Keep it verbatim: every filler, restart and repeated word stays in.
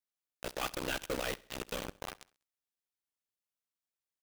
has lots of natural light in its own